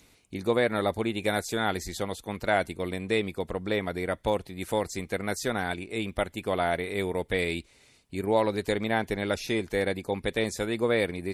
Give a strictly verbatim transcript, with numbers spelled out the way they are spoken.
Il governo e la politica nazionale si sono scontrati con l'endemico problema dei rapporti di forze internazionali e in particolare europei. Il ruolo determinante nella scelta era di competenza dei governi,